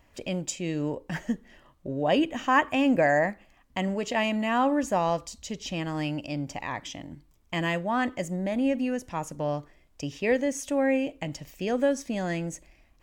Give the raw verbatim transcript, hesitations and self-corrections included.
into white hot anger, and which I am now resolved to channeling into action. And I want as many of you as possible to hear this story and to feel those feelings